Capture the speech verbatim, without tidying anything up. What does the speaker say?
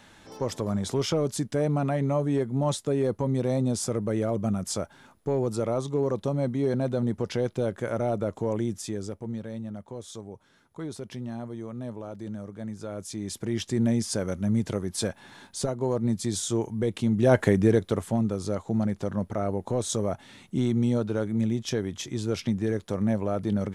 Poštovani slušaoci, tema najnovijeg mosta je pomirenje Srba i Albanaca. Povod za razgovor o tome bio je nedavni početak rada Koalicije za pomirenje na Kosovu, koju sačinjavaju nevladine organizacije iz Prištine i Severne Mitrovice. Sagovornici su Bekim Bljaka, direktor Fonda za humanitarno pravo Kosova, i Miodrag Milićević, izvršni direktor nevladine organizacije